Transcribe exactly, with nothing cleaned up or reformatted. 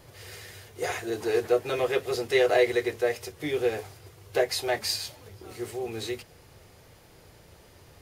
ja, de, de, dat nummer representeert eigenlijk het echte pure Tex-Mex gevoel muziek.